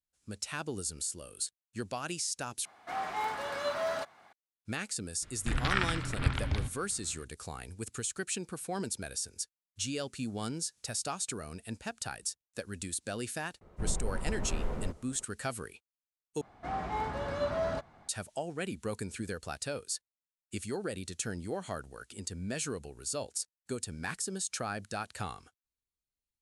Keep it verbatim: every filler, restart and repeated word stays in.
Metabolism slows. Your body stops. Maximus is the online clinic that reverses your decline with prescription performance medicines, G L P ones, testosterone, and peptides that reduce belly fat, restore energy, and boost recovery. Have already broken through their plateaus. If you're ready to turn your hard work into measurable results, go to maximus tribe dot com.